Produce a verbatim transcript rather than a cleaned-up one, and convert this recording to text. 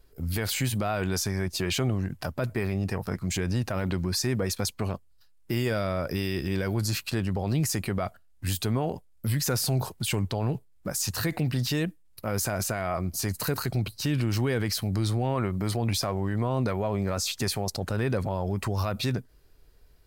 versus bah la sex activation où t'as pas de pérennité en fait, comme tu l'as dit, t'arrêtes de bosser, bah il se passe plus rien. Et euh, et, et la grosse difficulté du branding, c'est que bah justement, vu que ça s'ancre sur le temps long, bah c'est très compliqué. Euh, ça, ça, c'est très très compliqué de jouer avec son besoin, le besoin du cerveau humain, d'avoir une gratification instantanée, d'avoir un retour rapide.